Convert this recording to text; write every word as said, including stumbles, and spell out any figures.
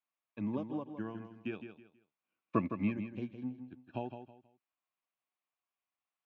and level up your own skills from communication to culture